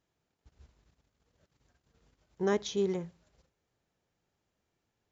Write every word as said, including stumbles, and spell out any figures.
на чиле